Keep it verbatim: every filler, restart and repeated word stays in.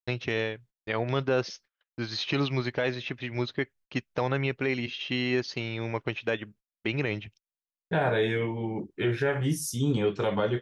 Gente, é, é uma das dos estilos musicais e tipos de música que estão na minha playlist, assim, uma quantidade bem grande. Cara, eu, eu já vi sim, eu trabalho